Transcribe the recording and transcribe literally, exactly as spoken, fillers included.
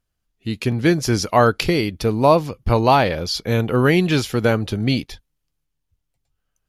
He convinces Arcade to love Pelaias and arranges for them to meet.